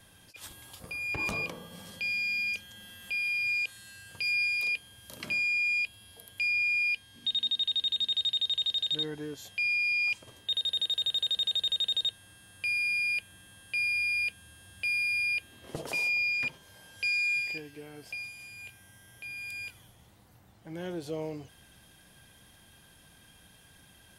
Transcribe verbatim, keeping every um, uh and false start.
There it is. Okay, guys. And that is on